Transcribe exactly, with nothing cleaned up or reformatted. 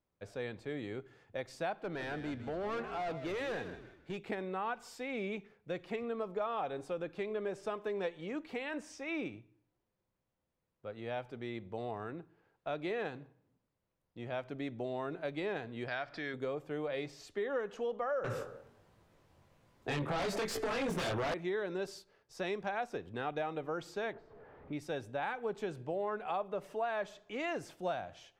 I say unto you, except a man be born again, he cannot see the kingdom of God. And so the kingdom is something that you can see, but you have to be born again. You have to be born again. You have to go through a spiritual birth. And Christ explains that right here in this same passage. Now down to verse six. He says, that which is born of the flesh is flesh,